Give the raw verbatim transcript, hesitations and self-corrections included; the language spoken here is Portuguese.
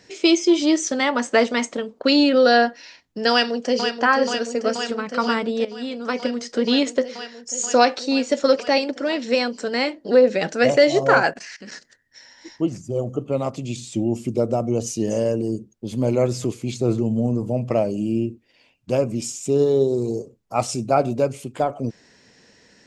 Benefícios disso, né? Uma cidade mais tranquila, não é muito Não é muito, agitada, não se é você muita, não gosta é de uma muita gente, calmaria não é aí, não muita, vai não ter é muito muito, não é turista. muita, não é muita Só gente, não que é você falou muita, que não é tá indo para um muita gente. evento, né? O evento vai ser Ah, agitado. pois é, um campeonato de surf da W S L, os melhores surfistas do mundo vão para aí. Deve ser, a cidade deve ficar com